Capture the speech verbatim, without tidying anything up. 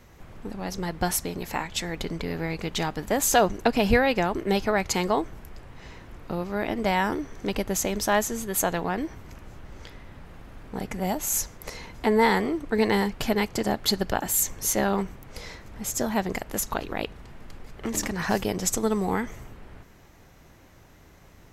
Otherwise my bus manufacturer didn't do a very good job of this. So, okay, here I go. Make a rectangle. Over and down. Make it the same size as this other one. Like this. And then we're going to connect it up to the bus. So I still haven't got this quite right. I'm just going to hug in just a little more.